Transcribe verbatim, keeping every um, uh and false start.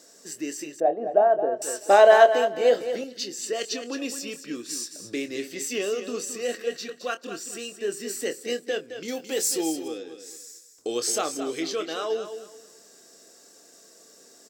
descentralizadas para atender vinte e sete municípios, beneficiando cerca de quatrocentas e setenta mil pessoas. O SAMU Regional